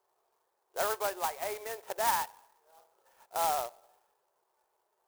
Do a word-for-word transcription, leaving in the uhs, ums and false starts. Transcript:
Everybody like amen to that. Uh,